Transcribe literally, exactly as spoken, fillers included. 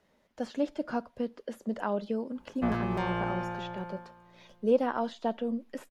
Das schlichte Cockpit ist mit Audio- und Klimaanlage ausgestattet. Lederausstattung ist